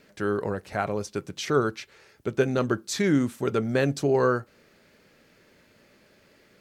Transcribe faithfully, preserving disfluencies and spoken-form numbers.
or a catalyst at the church. But then number two, for the mentor